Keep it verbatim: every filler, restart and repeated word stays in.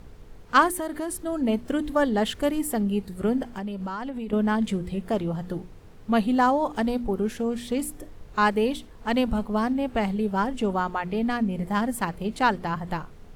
આ સરઘસનું નેતૃત્વ લશ્કરી સંગીત વૃંદ અને બાલવીરોના જૂથે કર્યું હતું. મહિલાઓ અને પુરુષો શિસ્ત, આદેશ અને ભગવાનને પહેલીવાર જોવા માટેના નિર્ધાર સાથે ચાલતા હતા.